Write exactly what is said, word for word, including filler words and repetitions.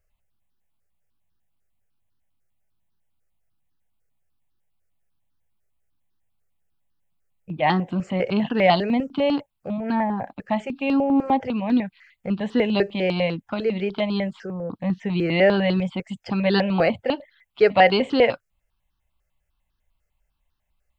Ya, entonces es realmente una, casi que un matrimonio. Entonces lo que Collie Brittany en su, en su video del Mi Sexy Chambelán muestra, que parece,